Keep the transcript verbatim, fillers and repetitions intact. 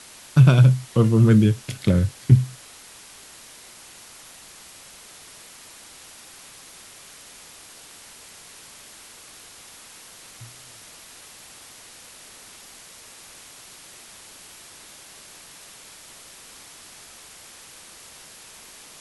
Hoy fue un buen día, claro.